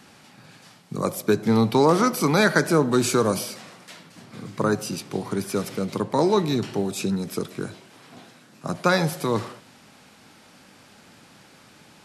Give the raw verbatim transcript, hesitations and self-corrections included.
двадцать пять минут уложиться, но я хотел бы еще раз пройтись по христианской антропологии, по учению церкви о таинствах.